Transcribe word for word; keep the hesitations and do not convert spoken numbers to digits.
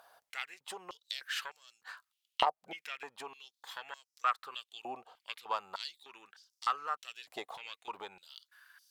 তাদের জন্য এক সমান। আপনি তাদের জন্য ক্ষমা প্রার্থনা করুন অথবা নাই করুন, আল্লাহ তাদেরকে ক্ষমা করবেন না।